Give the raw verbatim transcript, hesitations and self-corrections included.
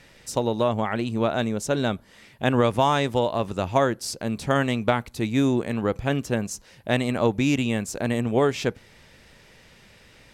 sallallahu alaihi wa alihi wasallam, and revival of the hearts and turning back to you in repentance and in obedience and in worship.